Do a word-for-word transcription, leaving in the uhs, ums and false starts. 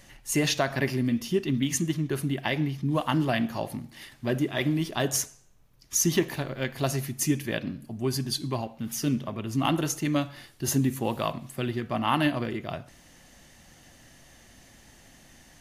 sehr stark reglementiert. Im Wesentlichen dürfen die eigentlich nur Anleihen kaufen, weil die eigentlich als sicher klassifiziert werden, obwohl sie das überhaupt nicht sind. Aber das ist ein anderes Thema, das sind die Vorgaben. Völlige Banane, aber egal.